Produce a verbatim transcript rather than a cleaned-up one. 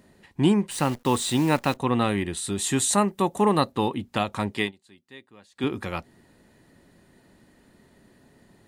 妊婦さんと新型コロナウイルス、出産とコロナといった関係について詳しく伺って